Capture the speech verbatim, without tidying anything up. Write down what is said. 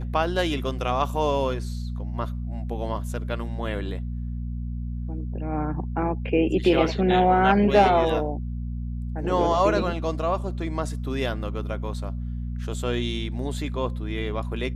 espalda y el contrabajo es como más, un poco más cercano a un mueble. Contrabajo, ah, ok. ¿Y si tienes una banda una o...? No, ahora con el contrabajo estoy más estudiando que otra cosa. Yo soy músico, estudié bajo eléctrico.